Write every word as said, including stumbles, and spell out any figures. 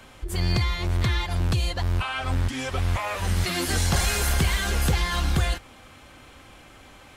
Tonight, I don't give a, I don't give a, I don't give a. There's a place downtown where